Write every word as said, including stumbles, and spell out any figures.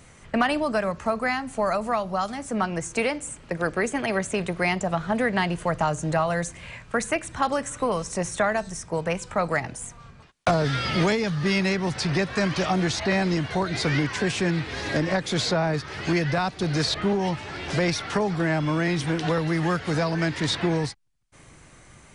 The money will go to a program for overall wellness among the students. The group recently received a grant of one hundred ninety-four thousand dollars for six public schools to start up the school-based programs. A way of being able to get them to understand the importance of nutrition and exercise, we adopted this school-based program arrangement where we work with elementary schools.